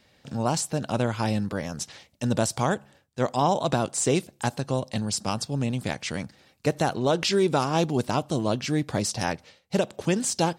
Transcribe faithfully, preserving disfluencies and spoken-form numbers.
less than other high-end brands. And the best part? They're all about safe, ethical, and responsible manufacturing. Get that luxury vibe without the luxury price tag. Hit up quince dot